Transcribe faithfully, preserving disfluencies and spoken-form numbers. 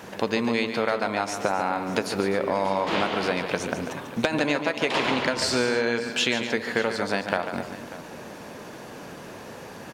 Podejmuje i to Rada Miasta decyduje o wynagrodzeniu prezydenta. Będę miał takie, jakie wynika z przyjętych rozwiązań prawnych.